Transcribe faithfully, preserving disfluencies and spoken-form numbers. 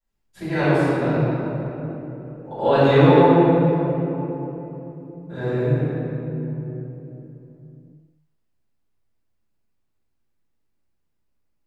세 개 남았습니다. 어, 아니요. 네.